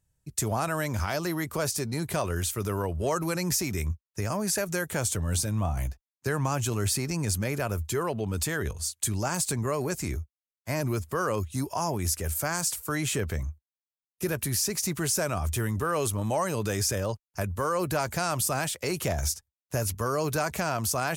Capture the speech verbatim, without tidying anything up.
To honoring highly requested new colors for their award-winning seating, they always have their customers in mind. Their modular seating is made out of durable materials to last and grow with you. And with Burrow, you always get fast, free shipping. Get up to sixty percent off during Burrow's Memorial Day sale at burrow.com slash ACAST. That's burrow.com slash